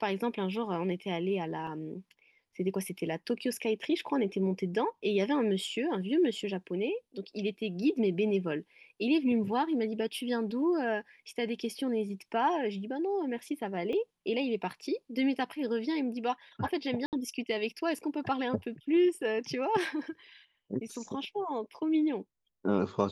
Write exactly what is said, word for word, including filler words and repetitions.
Par exemple, un jour, on était allé à la... C'était quoi? C'était la Tokyo Skytree, je crois, on était monté dedans, et il y avait un monsieur, un vieux monsieur japonais, donc il était guide, mais bénévole. Et il est venu me voir, il m'a dit, bah tu viens d'où? Euh, Si tu as des questions, n'hésite pas. J'ai dit, bah non, merci, ça va aller. Et là, il est parti. Deux minutes après, il revient, il me dit, bah en fait, j'aime bien discuter avec toi, est-ce qu'on peut parler un peu plus? Euh, tu vois? Ils sont franchement trop mignons. Euh, franchement,